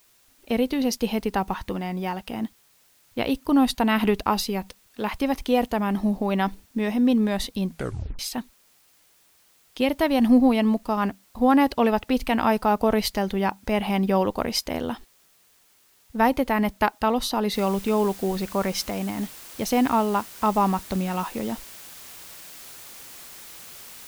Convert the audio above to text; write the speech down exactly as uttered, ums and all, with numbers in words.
erityisesti heti tapahtuneen jälkeen, ja ikkunoista nähdyt asiat lähtivät kiertämään huhuina myöhemmin myös internetissä. Kiertävien huhujen mukaan huoneet olivat pitkän aikaa koristeltuja perheen joulukoristeilla. Väitetään, että talossa olisi ollut joulukuusi koristeineen ja sen alla avaamattomia lahjoja.